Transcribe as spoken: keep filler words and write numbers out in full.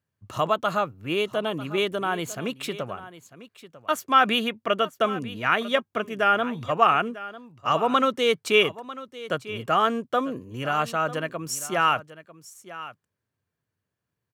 भवतः वेतननिवेदनानि समीक्षितवान्, अस्माभिः प्रदत्तं न्याय्यप्रतिदानं भवान् अवमनुते चेत् तत् नितान्तं निराशाजनकं स्यात्।